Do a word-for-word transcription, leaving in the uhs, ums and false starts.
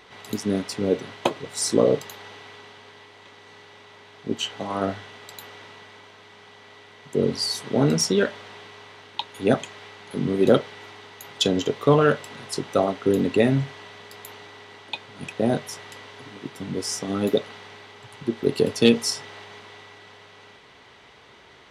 is now to add a couple of slots, which are those ones here. Yep, and move it up, change the color, it's a dark green again, like that. Move it on the side, duplicate it,